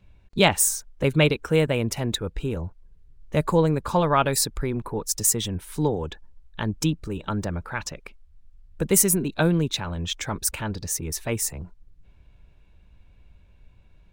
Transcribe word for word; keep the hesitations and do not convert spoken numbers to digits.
Yes, they've made it clear they intend to appeal. They're calling the Colorado Supreme Court's decision flawed and deeply undemocratic. But this isn't the only challenge Trump's candidacy is facing.